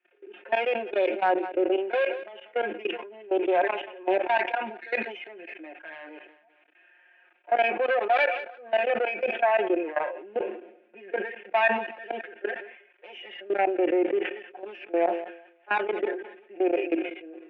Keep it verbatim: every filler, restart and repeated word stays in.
Kayın beraberinde başka bir konuyla araştırma yaparken bu köyün peşine düşmeye karar veriyor. Orayı kuruyorlar, bunlarla böyle hikaye giriyor. Bizde de siparişlerin kızı beş yaşından beri dilsiz konuşmuyor. Sadece ısı diliyle iletişim